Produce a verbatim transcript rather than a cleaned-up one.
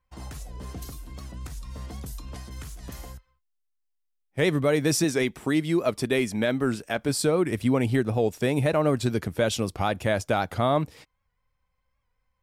Hey everybody, this is a preview of today's members episode. If you want to hear the whole thing, head on over to the confessionals podcast dot com.